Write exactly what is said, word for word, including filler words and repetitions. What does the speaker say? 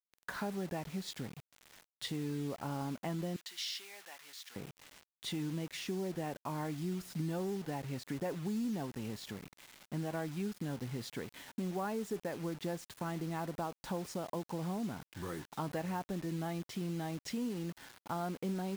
cover that history, to um, and then to share that history, to make sure that our youth know that history, that we know the history, and that our youth know the history. I mean, why is it that we're just finding out about Tulsa, Oklahoma? Right. Uh, that happened in nineteen nineteen. Um, in, ni-